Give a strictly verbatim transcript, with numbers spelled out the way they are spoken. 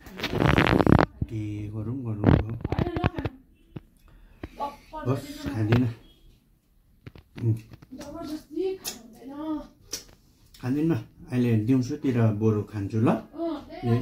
के गरौँ गरौँ बस खाँदिन खाँदिन अहिले दिउँसोतिर बरु खान्छु ल।